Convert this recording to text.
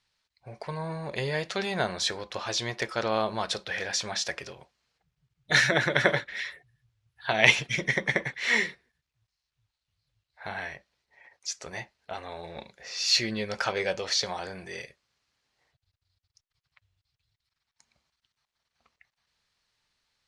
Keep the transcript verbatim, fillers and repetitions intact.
もうこの エーアイ トレーナーの仕事を始めてからは、まあちょっと減らしましたけど。はい。はい。ちょっとね、あのー収入の壁がどうしてもあるんで、